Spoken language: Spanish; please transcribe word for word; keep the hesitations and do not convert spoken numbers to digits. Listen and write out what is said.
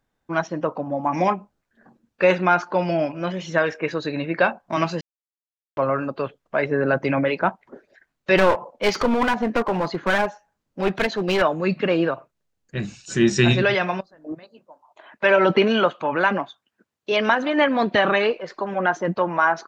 un acento como mamón, que es más como, no sé si sabes qué eso significa, o no sé si es un valor en otros países de Latinoamérica, pero es como un acento como si fueras muy presumido, muy creído. Sí, sí. Así lo llamamos en México, pero lo tienen los poblanos. Y en, más bien en Monterrey es como un acento más